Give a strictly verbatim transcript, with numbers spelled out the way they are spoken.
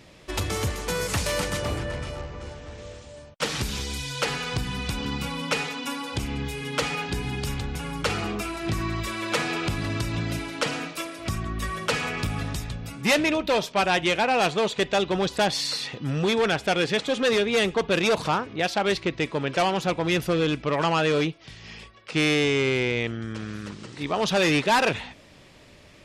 Diez minutos para llegar a las dos. ¿Qué tal? ¿Cómo estás? Muy buenas tardes. Esto es Mediodía en COPE Rioja. Ya sabes que te comentábamos al comienzo del programa de hoy que íbamos a dedicar